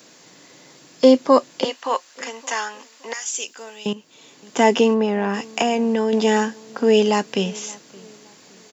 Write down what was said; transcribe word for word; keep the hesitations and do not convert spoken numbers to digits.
Epok-epok kentang, nasi goreng, daging merah and Nonya Kueh Lapis.